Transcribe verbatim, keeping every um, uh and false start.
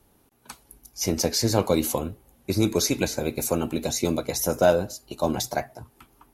Sense accés al codi font, és impossible saber què fa una aplicació amb aquestes dades i com les tracta.